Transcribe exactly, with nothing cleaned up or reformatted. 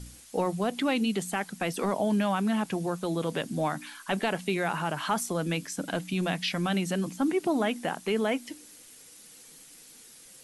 Or what do I need to sacrifice? Or, oh no, I'm going to have to work a little bit more. I've got to figure out how to hustle and make some, a few extra monies. And some people like that. They like to